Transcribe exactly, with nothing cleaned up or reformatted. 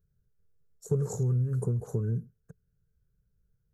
คุ้นคุ้นคุ้นคุ้น